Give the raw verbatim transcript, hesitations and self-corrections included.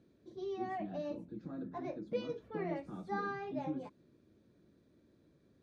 here is a bit big for our side, and yeah.